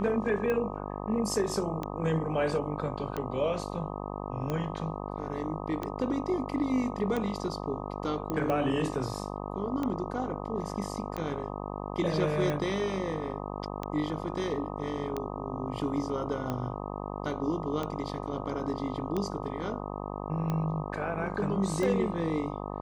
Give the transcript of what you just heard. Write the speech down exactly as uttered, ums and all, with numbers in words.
da M P B, eu não sei se eu lembro mais algum cantor que eu gosto muito. Cara, M P B. Também tem aquele Tribalistas, pô, que tá com... Tribalistas. Qual é o nome do cara? Pô, esqueci, cara. Que ele é... já foi até... Ele já foi até é, o, o juiz lá da, da Globo, lá, que deixa aquela parada de, de música, tá ligado? Hum, caraca, não sei. Qual é o nome dele, velho?